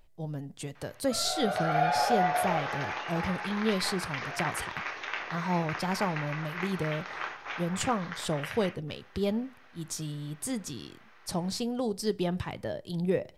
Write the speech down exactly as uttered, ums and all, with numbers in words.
我们觉得最适合现在的儿童音乐市场的教材，然后加上我们美丽的原创手绘的美编，以及自己重新录制编排的音乐，